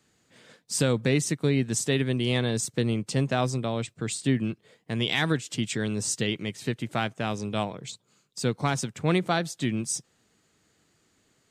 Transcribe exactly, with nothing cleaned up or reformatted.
So basically, the state of Indiana is spending ten thousand dollars per student, and the average teacher in the state makes fifty-five thousand dollars. So a class of twenty-five students